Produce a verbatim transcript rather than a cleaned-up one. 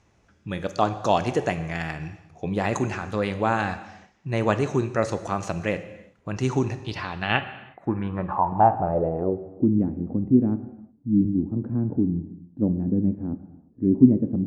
เหมือนกับตอนก่อนที่จะแต่งงานผมอยากให้คุณถามตัวเองว่าในวันที่คุณประสบความสำเร็จวันที่คุณมีฐานะคุณมีเงินทองมากมายแล้วคุณอยากเห็นคนที่รักยืนอยู่ข้างๆคุณตรงนั้นด้วยไหมครับหรือคุณอยากจะ